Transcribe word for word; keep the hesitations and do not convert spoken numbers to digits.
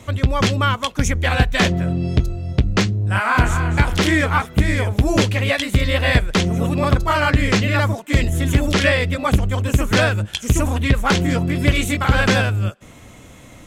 Du-moi Bouma avant que je perde la tête. La rage, Arthur, Arthur, vous qui réalisez les rêves, je vous demande pas la lune ni la fortune, s'il vous plaît, aidez-moi sortir de ce fleuve. Je souffre d'une fracture pulvérisée par la veuve.